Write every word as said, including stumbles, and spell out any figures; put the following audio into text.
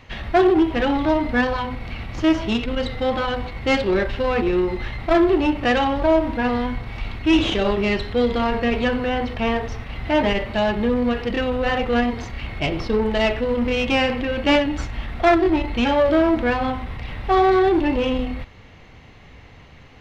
Underneath that old umbrella, says he who is bulldog, there's work for you. Underneath that old umbrella, he showed his bulldog that young man's pants, and that dog knew what to do at a glance, and soon that coon began to dance underneath the old umbrella, underneath.